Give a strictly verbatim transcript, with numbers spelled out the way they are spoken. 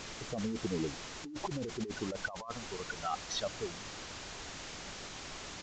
സമയത്തിനുള്ളിൽ തൂക്കുമരത്തിലേക്കുള്ള കവാടം തുറക്കുന്ന ശബ്ദവും